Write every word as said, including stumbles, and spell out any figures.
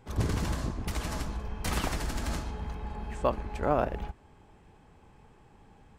You fucking tried.